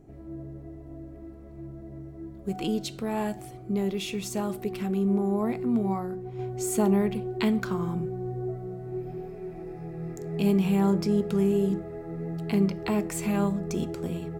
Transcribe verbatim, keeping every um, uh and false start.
With each breath, notice yourself becoming more and more centered and calm. Inhale deeply and exhale deeply.